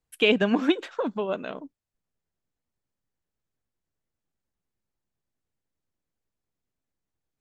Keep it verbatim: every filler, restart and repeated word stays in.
Esquerda muito boa, não.